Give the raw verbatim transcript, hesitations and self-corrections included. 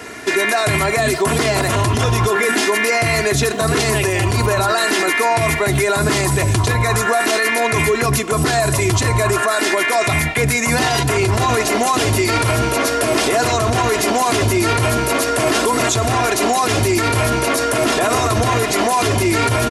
Che andare magari conviene, io dico che ti conviene certamente. Libera l'anima, il corpo e anche la mente. Cerca di guardare il mondo con gli occhi più aperti. Cerca di fare qualcosa che ti diverti. Muoviti, muoviti. E allora muoviti, muoviti. Comincia a muoverti, muoviti. E allora muoviti, muoviti.